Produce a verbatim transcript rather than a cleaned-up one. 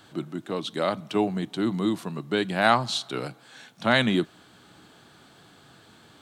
but because God told me to move from a big house to a tiny